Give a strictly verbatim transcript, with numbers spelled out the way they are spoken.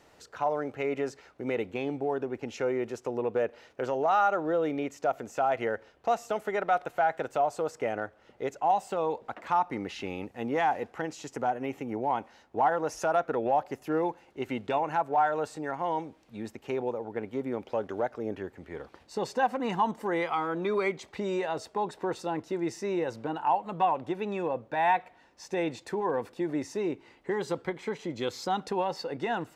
coloring pages. We made a game board that we can show you just a little bit. There's a lot of really neat stuff inside here. Plus, don't forget about the fact that it's also a scanner. It's also a copy machine, and yeah, it prints just about anything you want. Wireless setup, it'll walk you through. If you don't have wireless in your home, use the cable that we're going to give you and plug directly into your computer. So Stephanie Humphrey, our new H P uh, spokesperson on Q V C, has been out and about giving you a backstage tour of Q V C. Here's a picture she just sent to us, again,